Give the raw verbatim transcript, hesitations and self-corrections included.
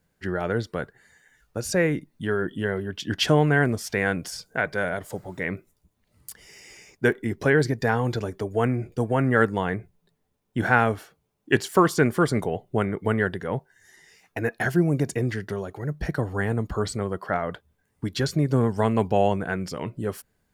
you rathers, but let's say you're you're you're, you're chilling there in the stands at uh, at a football game. The, the players get down to like the one the one yard line. You have it's first and first and goal, one one yard to go, and then everyone gets injured. They're like, we're gonna pick a random person out of the crowd. We just need them to run the ball in the end zone. You have